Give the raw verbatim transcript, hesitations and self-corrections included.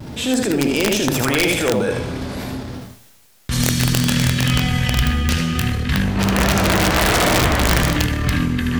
This is going to be inch and three eighths drill bit.